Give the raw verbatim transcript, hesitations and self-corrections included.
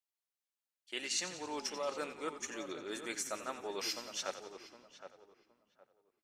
Келишим куруучулардын көпчүлүгү Өзбекстандан болушун шарт.